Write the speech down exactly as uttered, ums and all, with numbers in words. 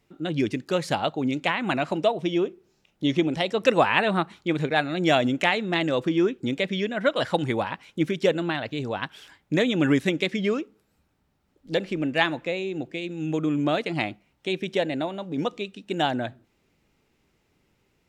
nó dựa trên cơ sở của những cái mà nó không tốt ở phía dưới. Nhiều khi mình thấy có kết quả đúng không? Nhưng mà thực ra nó nhờ những cái manual phía dưới, những cái phía dưới nó rất là không hiệu quả, nhưng phía trên nó mang lại cái hiệu quả. Nếu như mình rethink cái phía dưới, đến khi mình ra một cái một cái module mới chẳng hạn, cái phía trên này nó nó bị mất cái cái, cái nền rồi.